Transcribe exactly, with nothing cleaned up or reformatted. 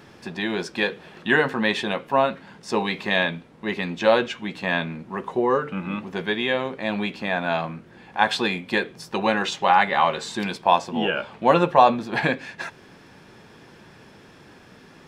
to do is get your information up front so we can we can judge, we can record mm-hmm. with the video, and we can um, actually get the winner swag out as soon as possible. Yeah. One of the problems